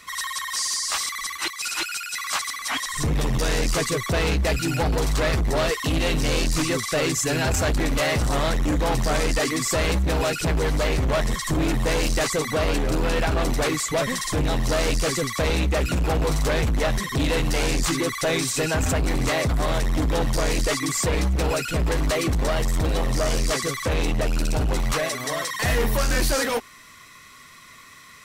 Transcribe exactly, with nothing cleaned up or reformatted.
Catch a fade that you won't regret. What? Eat an egg to your face, then I slap your neck, huh? You gon' pray that you're safe, no I can't relate. What? To evade, that's a way. Do it, I'm a race. What? Swing on play, catch a fade that you won't regret. Yeah, eat an egg to your face, then I slap your neck, huh? You gon' pray that you're safe, no I can't relate. What? Swing on play, catch a fade that you won't regret. What? Hey, fuck that shit, I go.